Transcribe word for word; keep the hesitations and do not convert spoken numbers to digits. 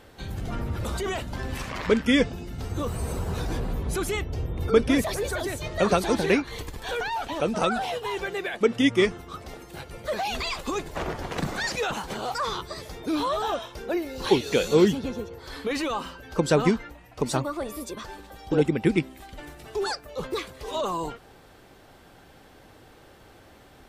Bên kia. Bên kia. Cẩn thận, cẩn thận đấy. Cẩn thận. Bên kia kìa. Ôi trời ơi. Không sao chứ. Không sao. Cô đưa cho mình trước đi.